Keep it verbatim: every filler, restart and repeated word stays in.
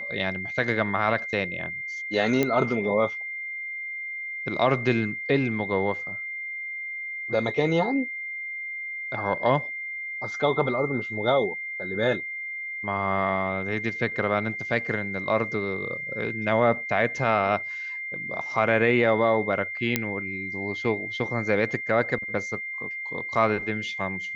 يعني محتاج اجمعها لك تاني يعني. يعني ايه الارض مجوفه؟ الارض الم- المجوفة. ده مكان يعني؟ اهو اه. اصل كوكب الارض مش مجوف، خلي بالك. ما هي دي الفكرة بقى، ان انت فاكر ان الارض النواة بتاعتها حرارية بقى وبراكين وال- وسخ- وسخنة زي بقية الكواكب، بس الق- القاعدة دي مش مش